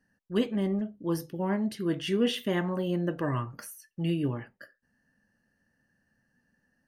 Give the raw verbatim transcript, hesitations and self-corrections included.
Whitman was born to a Jewish family in the Bronx, New York.